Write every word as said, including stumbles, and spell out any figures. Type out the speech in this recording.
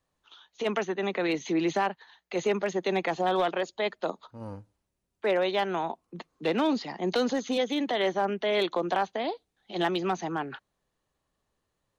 siempre se tiene que visibilizar, que siempre se tiene que hacer algo al respecto, mm. pero ella no denuncia. Entonces sí es interesante el contraste en la misma semana.